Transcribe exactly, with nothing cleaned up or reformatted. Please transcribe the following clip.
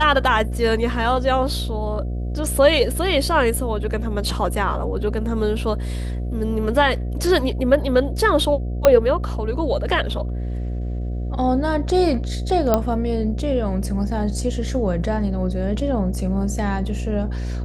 大的打击了，你还要这样说，就所以所以上一次我就跟他们吵架了，我就跟他们说，你们你们在就是你你们你们这样说，我有没有考虑过我的感受？哦，那这这个方面这种情况下，其实是我占理的。我觉得这种情况下，就是